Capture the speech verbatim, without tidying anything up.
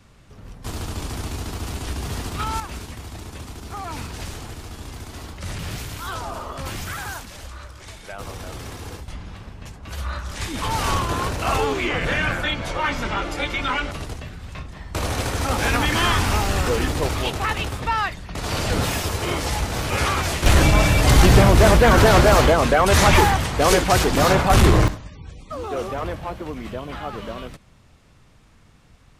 Down on them. Oh, you dare think twice about taking a hunt! Enemy mark! Incoming spot! Down, down, down, down, down, down, down in pocket, down in pocket, down in pocket. Yo, down in pocket with me, down in pocket, down in.